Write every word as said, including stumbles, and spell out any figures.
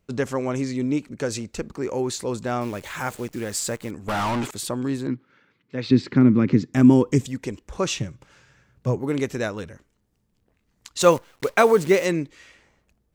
a different one. He's unique because he typically always slows down like halfway through that second round for some reason. That's just kind of like his M O if you can push him. But we're going to get to that later. So with Edwards getting